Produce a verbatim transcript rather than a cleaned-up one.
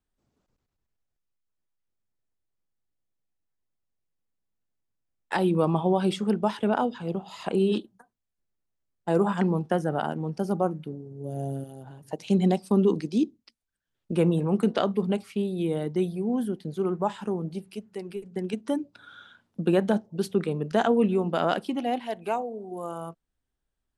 ايوه، ما هو هيشوف البحر بقى وهيروح ايه. هيروح على المنتزه بقى. المنتزه برضو آه، فاتحين هناك فندق جديد جميل، ممكن تقضوا هناك في دي يوز وتنزلوا البحر، ونضيف جدا جدا جدا. بجد هتتبسطوا جامد. ده اول يوم بقى، اكيد العيال هيرجعوا